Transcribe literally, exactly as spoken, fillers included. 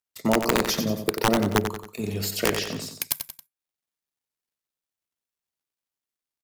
Small collection of Victorian book illustrations.